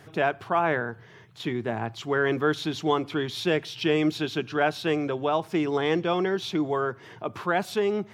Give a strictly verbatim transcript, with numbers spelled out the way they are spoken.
at prior to that, where in verses one through six, James is addressing the wealthy landowners who were oppressing